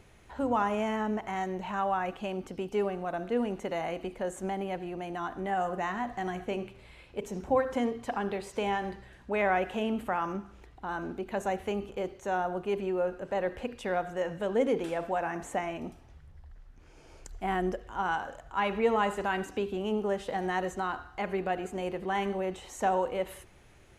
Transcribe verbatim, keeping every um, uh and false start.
who I am and how I came to be doing what I'm doing today, because many of you may not know that, and I think it's important to understand where I came from, um, because I think it uh, will give you a, a better picture of the validity of what I'm saying. And uh, I realize that I'm speaking English, and that is not everybody's native language, so if